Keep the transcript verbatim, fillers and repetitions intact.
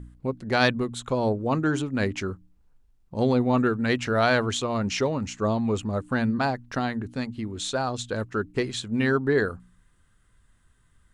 what the guidebooks call wonders of nature. Only wonder of nature I ever saw in Schoenstrom was my friend Mac trying to think he was soused after a case of near beer.